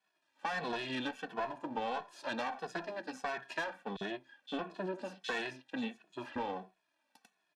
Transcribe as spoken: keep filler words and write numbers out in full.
Finally, he lifted one of the boards and after setting it aside carefully, looked into the space beneath the floor.